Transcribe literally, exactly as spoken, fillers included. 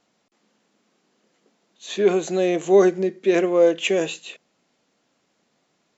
звездные войны первая часть